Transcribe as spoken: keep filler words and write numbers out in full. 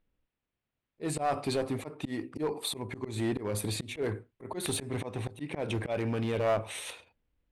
Esatto, esatto, infatti io sono più così, devo essere sincero, e per questo ho sempre fatto fatica a giocare in maniera